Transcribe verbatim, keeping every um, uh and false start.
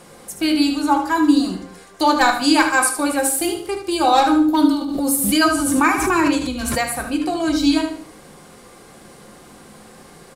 perigos ao caminho. Todavia, as coisas sempre pioram quando os deuses mais malignos dessa mitologia